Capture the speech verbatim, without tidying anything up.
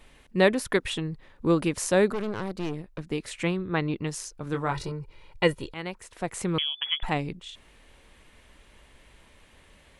No description will give so good an idea of the extreme minuteness of the writing as the annexed facsimile page.